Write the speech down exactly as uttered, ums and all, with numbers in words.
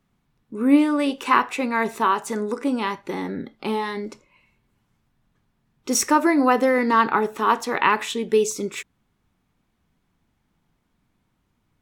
really capturing our thoughts and looking at them and discovering whether or not our thoughts are actually based in truth.